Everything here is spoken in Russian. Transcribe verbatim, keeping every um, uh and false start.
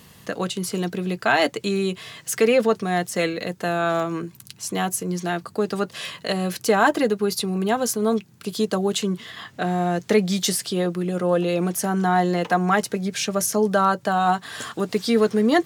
Это очень сильно привлекает. И скорее вот моя цель — это сняться, не знаю, в какой-то вот... Э, в театре, допустим, у меня в основном какие-то очень э, трагические были роли, эмоциональные, там, мать погибшего солдата, вот такие вот моменты.